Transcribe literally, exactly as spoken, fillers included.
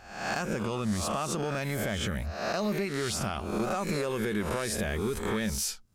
Ethical and responsible manufacturing. Elevate your style without the elevated price tag with Quince.